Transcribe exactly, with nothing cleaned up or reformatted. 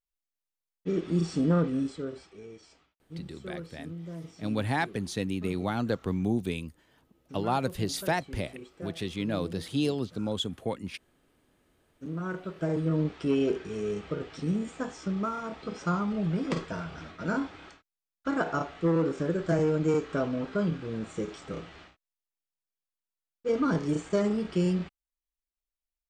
to do back then. And what happened, Cindy, they wound up removing a lot of his fat pad, which, as you know, the heel is the most important. Smarto taglion che eh,これ僅差スマートサーモメーターなのかなからアップロードされた体温データをもとに分析と。で、まあ実際に研